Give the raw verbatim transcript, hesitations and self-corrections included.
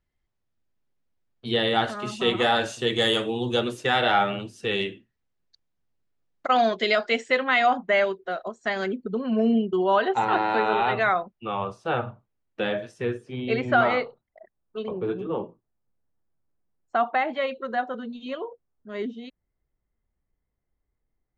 E aí eu acho que Aham. chega, chega em algum lugar no Ceará, não sei. Pronto, ele é o terceiro maior delta oceânico do mundo. Olha só que coisa Ah, legal. nossa, deve ser assim Ele só é uma, uma coisa de lindo. louco. Só perde aí pro delta do Nilo, no Egito.